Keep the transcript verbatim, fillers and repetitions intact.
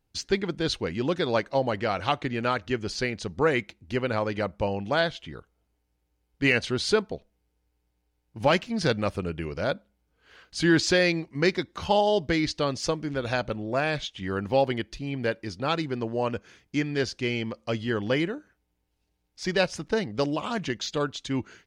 think of it this way. You look at it like, oh, my God, how could you not give the Saints a break given how they got boned last year? The answer is simple. Vikings had nothing to do with that. So you're saying make a call based on something that happened last year involving a team that is not even the one in this game a year later? See, that's the thing. The logic starts to